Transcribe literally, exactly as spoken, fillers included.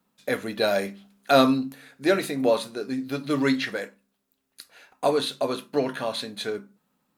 every day. Um, the only thing was that the, the, the reach of it. I was I was broadcasting to